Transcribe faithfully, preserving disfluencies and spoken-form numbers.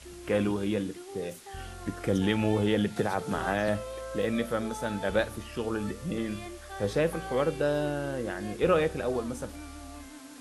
كالو هي اللي بت... بتكلمه، هي اللي بتلعب معاه، لان فاهم مثلا اباء في الشغل الاثنين. فشايف الحوار ده يعني، ايه رايك الاول مثلا